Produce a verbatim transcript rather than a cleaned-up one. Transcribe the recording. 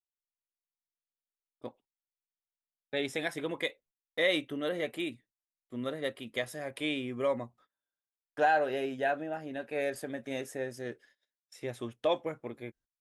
Co- Me dicen así como que, hey, tú no eres de aquí, tú no eres de aquí, ¿qué haces aquí? Y broma. Claro, y ahí ya me imagino que él se metía, se, se, se asustó, pues, porque